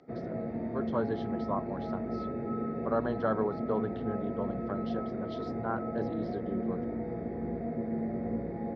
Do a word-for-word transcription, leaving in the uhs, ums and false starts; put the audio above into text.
virtualization makes a lot more sense. But our main driver was building community, building friendships, and that's just not as easy to do virtually.